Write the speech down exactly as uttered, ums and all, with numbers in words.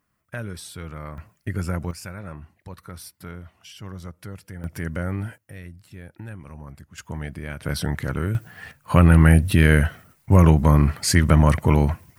Először a Igazából Szerelem podcast sorozat történetében egy nem romantikus komédiát veszünk elő, hanem egy valóban szívbe markoló